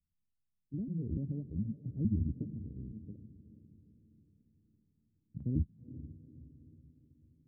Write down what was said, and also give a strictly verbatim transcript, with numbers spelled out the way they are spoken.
لا هو هو حقيقي خلاص